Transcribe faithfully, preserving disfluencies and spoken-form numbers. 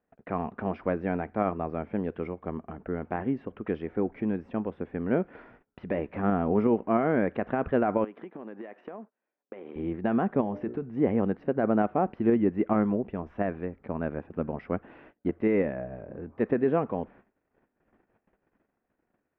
quand, quand on choisit un acteur dans un film, il y a toujours comme un peu un pari, surtout que j'ai fait aucune audition pour ce film-là. Puis ben quand, au jour un, quatre ans après l'avoir écrit, qu'on a dit action, ben évidemment qu'on s'est tous dit, hey, on a-tu fait de la bonne affaire? Puis là, il a dit un mot, puis on savait qu'on avait fait le bon choix. Il était, euh, t'étais déjà en compte.